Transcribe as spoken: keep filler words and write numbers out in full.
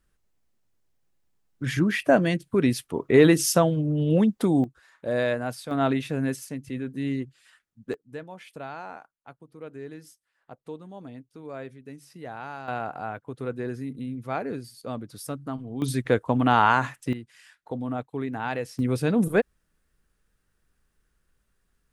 Justamente por isso, pô. Eles são muito eh, nacionalistas nesse sentido de, de- demonstrar a cultura deles a todo momento, a evidenciar a, a cultura deles em, em vários âmbitos, tanto na música, como na arte, como na culinária, assim. Você não vê